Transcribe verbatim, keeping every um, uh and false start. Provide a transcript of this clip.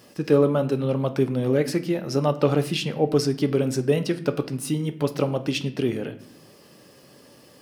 елементи ненормативної лексики, занадто графічні описи кіберінцидентів та потенційні посттравматичні тригери.